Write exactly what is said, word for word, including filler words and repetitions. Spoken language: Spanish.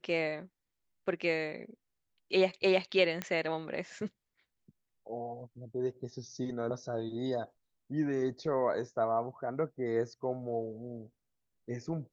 que, porque ellas, ellas quieren ser hombres. Oh, fíjate de que eso sí, no lo sabía. Y de hecho estaba buscando que es como un, es un